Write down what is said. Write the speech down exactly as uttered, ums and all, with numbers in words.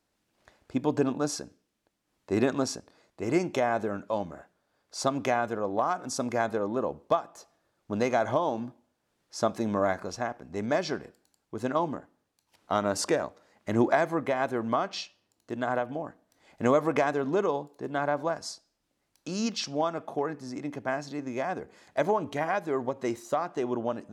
People didn't listen. They didn't listen. They didn't gather an omer. Some gathered a lot and some gathered a little. But when they got home, something miraculous happened. They measured it with an omer on a scale. And whoever gathered much did not have more. And whoever gathered little did not have less. Each one according to his eating capacity they gathered. Everyone gathered what they thought they would want